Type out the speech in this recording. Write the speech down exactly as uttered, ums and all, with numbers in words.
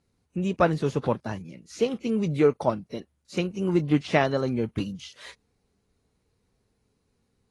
hindi pa rin susuportahan yan. Same thing with your content. Same thing with your channel and your page.